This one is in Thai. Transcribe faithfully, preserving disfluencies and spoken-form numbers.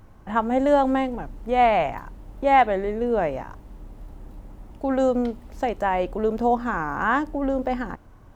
ทำให้เรื่องแม่งแบบแย่อะแย่ไปเรื่อยๆอ่ะกูลืมใส่ใจกูลืมโทรหากูลืมไปหา